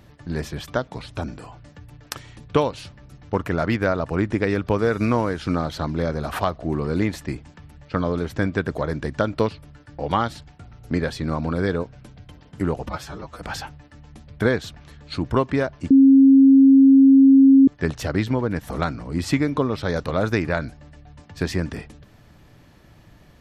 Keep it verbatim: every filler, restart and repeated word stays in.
les está costando. Dos, porque la vida, la política y el poder no es una asamblea de la Facul o del Insti. Son adolescentes de cuarenta y tantos o más, mira si no a Monedero, y luego pasa lo que pasa. Tres, su propia y del chavismo venezolano, y siguen con los ayatolás de Irán. Se siente.